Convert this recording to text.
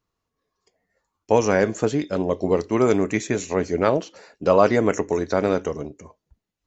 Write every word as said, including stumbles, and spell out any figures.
Posa èmfasi en la cobertura de notícies regionals de l'Àrea Metropolitana de Toronto.